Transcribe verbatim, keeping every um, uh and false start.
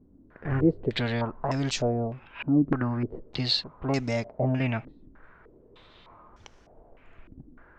In this tutorial, I will show you how to do with this playback in Linux.